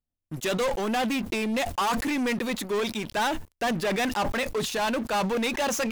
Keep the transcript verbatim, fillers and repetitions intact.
ਜਦੋਂ ਉਨ੍ਹਾਂ ਦੀ ਟੀਮ ਨੇ ਆਖਰੀ ਮਿੰਟ ਵਿੱਚ ਗੋਲ ਕੀਤਾ ਤਾਂ ਜਗਨ ਆਪਣੇ ਉਤਸ਼ਾਹ ਨੂੰ ਕਾਬੂ ਨਹੀਂ ਕਰ ਸਕਿਆ।